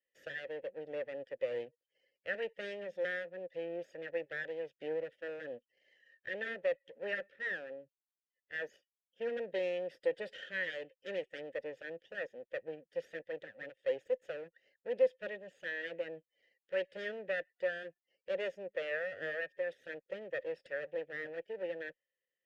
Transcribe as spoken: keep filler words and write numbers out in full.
society that we live in today. Everything is love and peace, and everybody is beautiful, and I know that we are prone as human beings to just hide anything that is unpleasant, that we just simply don't want to face it, so we just put it aside and pretend that uh, it isn't there, or if there's something that is terribly wrong with you, we are not